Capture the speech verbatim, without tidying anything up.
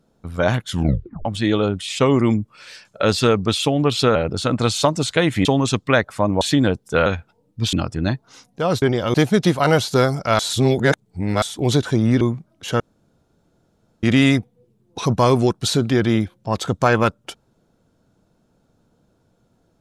werk op sy hele showroom is 'n besonderse, dis 'n interessante skyfie, besonderse plek van wat sien het, uh, besien het, né? Ja, is nie ou, definitief anderste as nog, maar ons het gehuur, hierdie gebou word besit deur die maatskappy wat